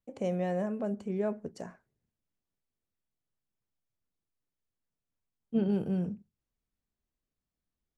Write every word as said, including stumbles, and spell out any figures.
되면 한번 들려보자. 응, 응, 응.